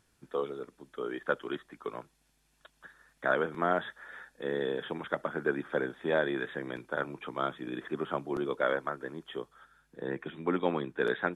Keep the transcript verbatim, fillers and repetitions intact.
todo desde el punto de vista turístico, ¿no? Cada vez más eh, somos capaces de diferenciar y de segmentar mucho más y dirigirnos a un público cada vez más de nicho, eh, que es un público muy interesante.